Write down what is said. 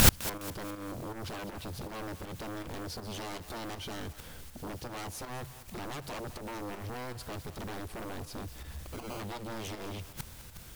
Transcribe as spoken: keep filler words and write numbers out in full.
ten, ten môže odročiť veľmi prítomný a myslím si, že to je naša motivácia a na to, aby to bolo možné, skrátka treba informácie. Ľudia vedí, že